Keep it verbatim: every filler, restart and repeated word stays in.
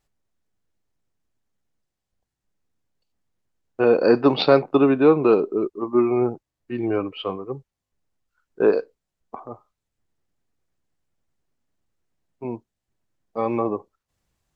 E, Adam Sandler'ı biliyorum da ö- öbürünü bilmiyorum sanırım. E, ha, hı, anladım.